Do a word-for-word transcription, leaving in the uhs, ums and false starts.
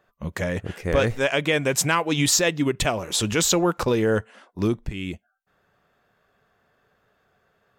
Okay. Okay. But th- again, that's not what you said you would tell her. So just so we're clear, Luke P.